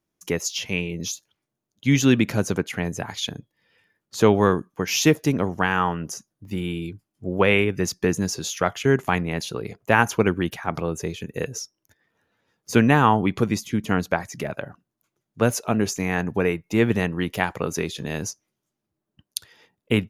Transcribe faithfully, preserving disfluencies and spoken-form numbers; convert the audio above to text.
gets changed, usually because of a transaction. So we're we're shifting around the way this business is structured financially. That's what a recapitalization is. So now we put these two terms back together. Let's understand what a dividend recapitalization is. A